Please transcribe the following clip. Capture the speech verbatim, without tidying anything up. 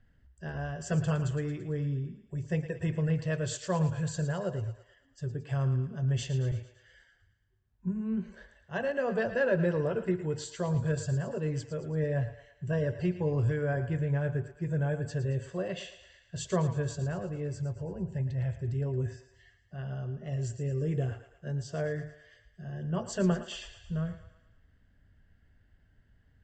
Uh, sometimes we, we, we think that people need to have a strong personality to become a missionary. Mm, I don't know about that. I've met a lot of people with strong personalities, but where they are people who are giving over, given over to their flesh, a strong personality is an appalling thing to have to deal with um, as their leader. And so, uh, not so much, no.